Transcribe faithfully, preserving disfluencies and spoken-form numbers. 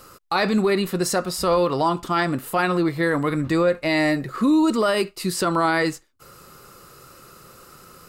I've been waiting for this episode a long time, and finally we're here and we're going to do it. And who would like to summarize